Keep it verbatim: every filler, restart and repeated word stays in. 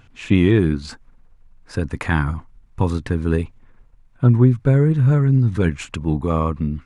"She is," said the cow, positively, "and we've buried her in the vegetable garden."